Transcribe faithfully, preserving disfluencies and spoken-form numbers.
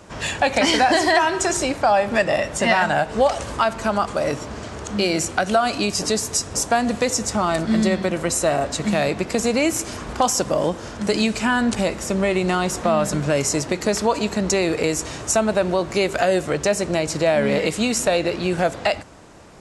OK, so that's fantasy five minutes, Savannah. Yeah. What I've come up with is I'd like you to just spend a bit of time mm. and do a bit of research, OK? Mm. Because it is possible that you can pick some really nice bars mm. and places, because what you can do is some of them will give over a designated area. Mm. If you say that you have...